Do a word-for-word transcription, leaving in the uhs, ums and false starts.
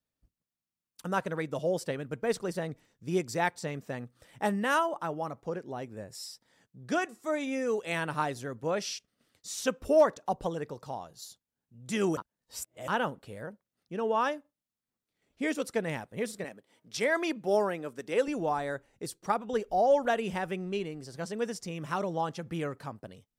I'm not going to read the whole statement, but basically saying the exact same thing. And now I want to put it like this. Good for you, Anheuser-Busch. Support a political cause. Do it. I don't care. You know why? Here's what's going to happen. Here's what's going to happen. Jeremy Boring of the Daily Wire is probably already having meetings discussing with his team how to launch a beer company.